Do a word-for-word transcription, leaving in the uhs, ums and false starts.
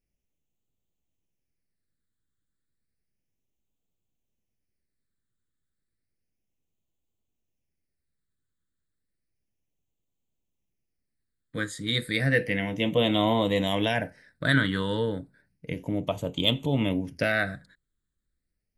Pues sí, fíjate, tenemos tiempo de no, de no hablar. Bueno, yo eh, como pasatiempo me gusta